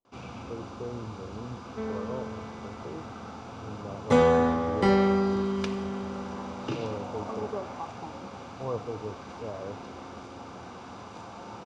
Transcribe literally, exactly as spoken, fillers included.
Or if they just, yeah.